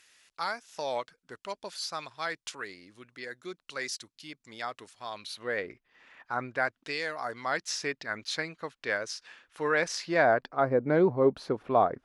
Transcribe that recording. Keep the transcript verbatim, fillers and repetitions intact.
I thought the top of some high tree would be a good place to keep me out of harm's way, and that there I might sit and think of death, for as yet I had no hopes of life.